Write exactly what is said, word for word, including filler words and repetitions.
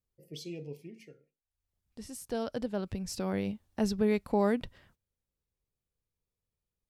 foreseeable future. This is still a developing story. As we record,